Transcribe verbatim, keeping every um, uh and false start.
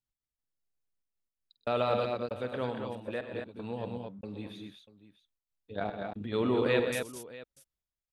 لا لا، بس فكرة هم في الآخر بيقدموها بنضيف يعني، بيقولوا ايه بس